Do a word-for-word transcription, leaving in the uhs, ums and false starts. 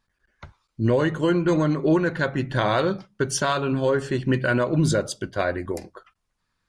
Neugründungen ohne Kapital bezahlen häufig mit einer Umsatzbeteiligung.